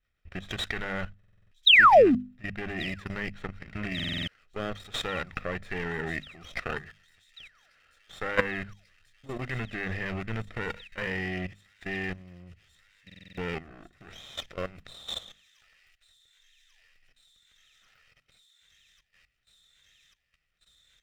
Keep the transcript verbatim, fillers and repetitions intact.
It's just gonna give you the ability to make something leave whilst a certain criteria equals true. So what we're gonna do in here, we're gonna put a dim the response